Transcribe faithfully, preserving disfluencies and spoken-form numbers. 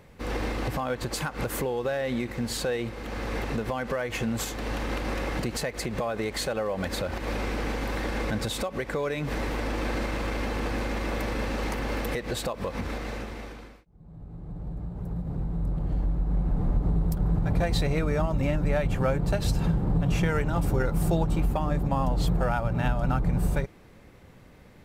If I were to tap the floor there, you can see the vibrations detected by the accelerometer. And to stop recording, hit the stop button. Okay, so here we are on the N V H road test, and sure enough we're at forty-five miles per hour now, and I can feel